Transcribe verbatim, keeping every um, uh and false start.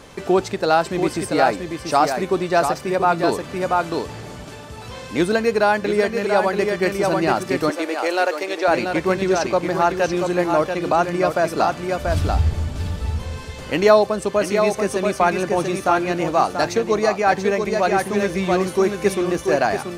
Coach की तलाश में बीसीसीआई, शास्त्री को दी जा सकती है बागडोर। न्यूजीलैंड के ग्रांट एलियट ने लिया वनडे क्रिकेट से संन्यास, टी ट्वेंटी में खेलना रखेंगे जारी। टी ट्वेंटी विश्व कप में हार कर न्यूजीलैंड लौटने के बाद लिया फैसला। इंडिया ओपन सुपर सीरीज के सेमीफाइनल में पहुंची सानिया नेहवाल, दक्षिण कोरिया की आठवीं रैंकिंग वाली को इक्कीस उन्नीस से हराया।